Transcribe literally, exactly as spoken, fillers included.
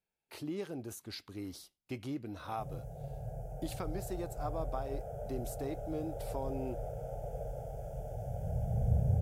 klärendes Gespräch gegeben habe. Ich vermisse jetzt aber bei dem Statement von